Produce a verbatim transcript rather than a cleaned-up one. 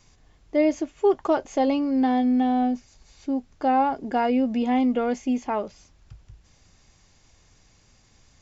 there is a food court selling Nanakusa Gayu behind Dorsey's house